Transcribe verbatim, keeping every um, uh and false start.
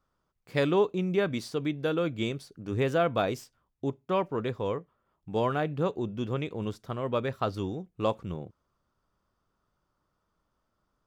খেলো ইণ্ডিয়া বিশ্ববিদ্যালয় গেমছ দুহেজাৰ বাইছ উত্তৰ প্ৰদেশৰ বৰ্ণাঢ্য উদ্বোধনী অনুষ্ঠানৰ বাবে সাজু লক্ষ্ণৌ